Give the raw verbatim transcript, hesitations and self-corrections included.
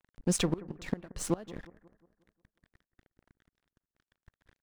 Mister Wooten turned up his ledger.